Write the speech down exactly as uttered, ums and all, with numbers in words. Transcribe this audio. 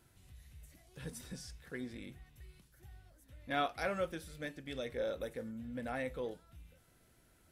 That's just crazy. Now, I don't know if this was meant to be like a like a maniacal